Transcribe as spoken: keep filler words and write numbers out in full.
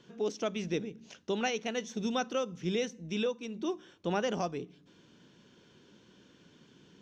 Post office দেবে। তোমরা এখানে শুধুমাত্র ভিলেজ দিলেও কিন্তু তোমাদের হবে।